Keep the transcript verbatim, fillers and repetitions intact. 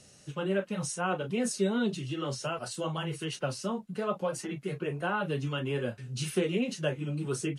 de maneira pensada, pense antes de lançar a sua manifestação, porque ela pode ser interpretada de maneira diferente daquilo que você